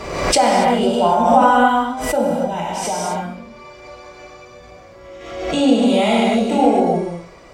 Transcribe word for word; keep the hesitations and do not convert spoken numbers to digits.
战地黄花分外香。一年一度